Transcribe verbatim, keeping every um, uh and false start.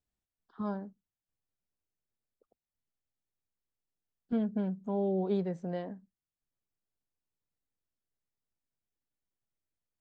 はい。うんうん。おー、いいですね。